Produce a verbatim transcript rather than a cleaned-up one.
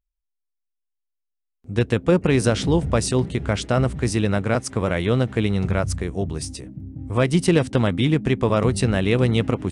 ДТП произошло в поселке Каштановка Зеленоградского района Калининградской области. Водитель автомобиля при повороте налево не пропустил